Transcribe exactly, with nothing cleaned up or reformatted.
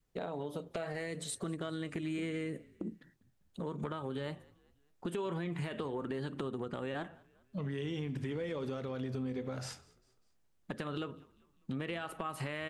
क्या हो सकता है जिसको निकालने के लिए और बड़ा हो जाए? कुछ और हिंट है तो और दे सकते हो तो बताओ यार। अब यही हिंट थी भाई औजार वाली तो मेरे पास। अच्छा, मतलब मेरे आसपास है